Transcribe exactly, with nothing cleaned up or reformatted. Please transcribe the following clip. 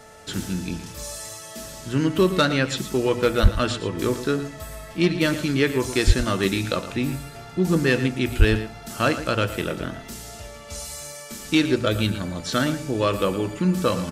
ութ Զունութով տանյացի պողոքական այս օրիորդը իր կյանքին երկրորդ կեսեն ավելի կապրի ու գմերնի իբրև հայ առաքելական։ Իր գտագին համաձայն հուղարկավորություն տա